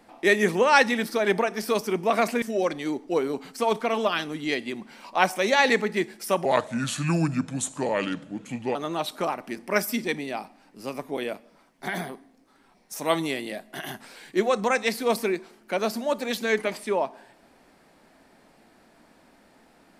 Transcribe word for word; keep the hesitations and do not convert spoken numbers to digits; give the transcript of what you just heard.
И они гладили, сказали: братья и сестры, благослови Калифорнию, ой, в Саут-Каролайну едем. А стояли эти собаки и слюни пускали вот туда. На наш карпет. Простите меня за такое сравнение. И вот, братья и сестры, когда смотришь на это все,